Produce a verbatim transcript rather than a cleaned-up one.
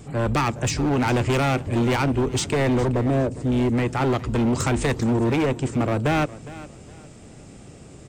بعض الشؤون على غرار اللي عنده إشكال ربما فيما يتعلق بالمخالفات المرورية كيف من الرادار.